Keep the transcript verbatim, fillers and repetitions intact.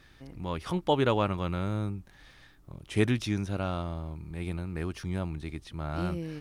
뭐 형법이라고 하는 거는 어, 죄를 지은 사람에게는 매우 중요한 문제겠지만 예.